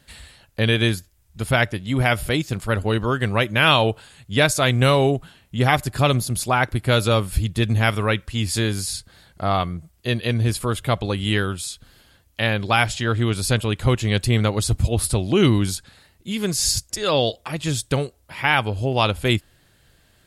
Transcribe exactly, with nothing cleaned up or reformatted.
And it is the fact that you have faith in Fred Hoiberg. And right now, yes, I know you have to cut him some slack because of he didn't have the right pieces um, in, in his first couple of years. And last year, he was essentially coaching a team that was supposed to lose. Even still, I just don't have a whole lot of faith.